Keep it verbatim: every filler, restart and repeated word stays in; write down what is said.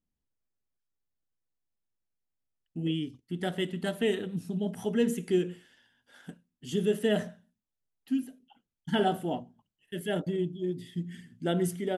Oui, tout à fait, tout à fait. Mon problème, c'est que je veux faire tout à la fois. Je veux faire du, du- du- de la musculation